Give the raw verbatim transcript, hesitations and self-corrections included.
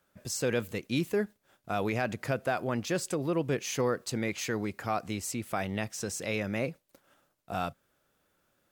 episode of The Ether. Uh, we had to cut that one just a little bit short to make sure we caught the C F I Nexus A M A. Uh,